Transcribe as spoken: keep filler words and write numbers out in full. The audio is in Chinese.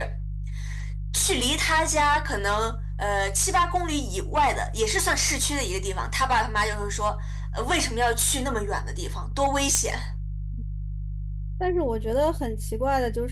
距离他家可能呃七八公里以外的，也是算市区的一个地方，他爸他妈就会说，呃，为什么要去那么远的地方，多危险。但是我觉得很奇怪的就是。